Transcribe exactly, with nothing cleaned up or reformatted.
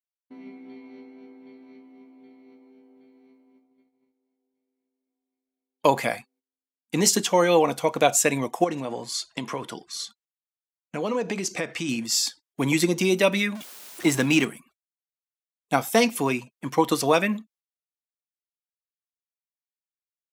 Okay, in this tutorial I want to talk about setting recording levels in Pro Tools. Now, one of my biggest pet peeves when using a D A W is the metering. Now, thankfully, in Pro Tools eleven,